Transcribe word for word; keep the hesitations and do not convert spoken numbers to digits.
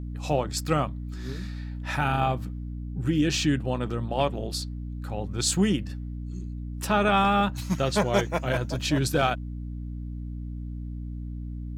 Hagström, mm-hmm. have reissued one of their models called the Swede. Ta-da! That's why I had to choose that.